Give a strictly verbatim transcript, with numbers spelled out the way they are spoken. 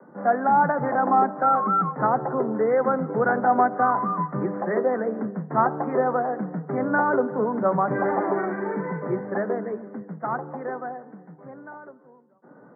தள்ளாட விடமாட்டார், காக்கும் தேவன் உறங்க மாட்டார். இஸ்ரவேலை காக்கிறவர் என்னாலும் தூங்க மாட்டார். இஸ்ரவேலை காக்கிறவர் என்னாலும்